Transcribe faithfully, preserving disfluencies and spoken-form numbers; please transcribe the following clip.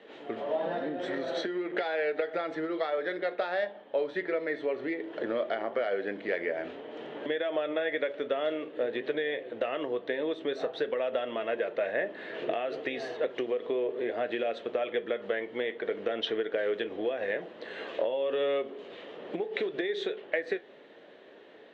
शिविर का रक्तदान शिविरों का आयोजन करता है और उसी क्रम में इस वर्ष भी यहाँ पर आयोजन किया गया है। मेरा मानना है कि रक्तदान जितने दान होते हैं उसमें सबसे बड़ा दान माना जाता है। आज तीस अक्टूबर को यहाँ जिला अस्पताल के ब्लड बैंक में एक रक्तदान शिविर का आयोजन हुआ है और मुख्य उद्देश्य ऐसे